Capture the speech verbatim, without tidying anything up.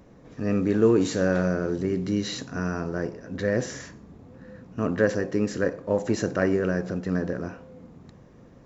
and then below is a lady's uh like dress not dress I think it's like office attire lah something like that lah